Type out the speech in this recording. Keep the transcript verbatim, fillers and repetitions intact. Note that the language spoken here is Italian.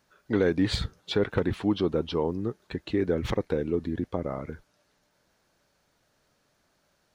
Gladys cerca rifugio da John che chiede al fratello di riparare.